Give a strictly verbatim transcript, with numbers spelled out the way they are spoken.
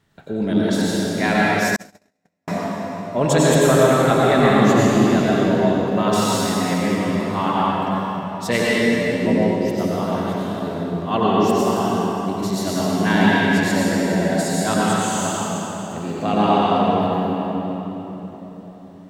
kuunnellessa käräistä. On se nyt kannattaa pienen osuus ja tällä taas menee minun aina. Se lopusta alusta, miksi sanon näin, se selviää tässä jaksossa, eli palaa.